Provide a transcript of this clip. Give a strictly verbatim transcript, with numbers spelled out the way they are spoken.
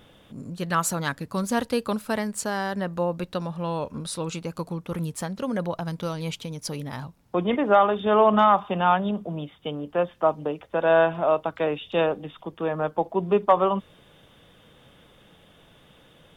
Jedná se o nějaké koncerty, konference, nebo by to mohlo sloužit jako kulturní centrum, nebo eventuálně ještě něco jiného? Hodně by záleželo na finálním umístění té stavby, které také ještě diskutujeme. Pokud by pavilon